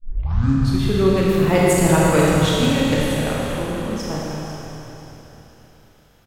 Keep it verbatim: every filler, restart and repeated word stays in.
Psychologin, Verhaltenstherapeutin, Spieltherapeutin und so weiter.